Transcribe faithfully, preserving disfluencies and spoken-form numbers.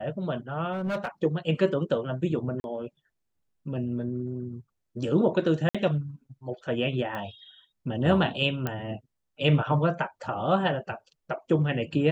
thể của mình nó nó tập trung á. Em cứ tưởng tượng là ví dụ mình ngồi mình mình giữ một cái tư thế trong một thời gian dài, mà nếu mà Ờ, em mà em mà không có tập thở hay là tập tập trung hay này kia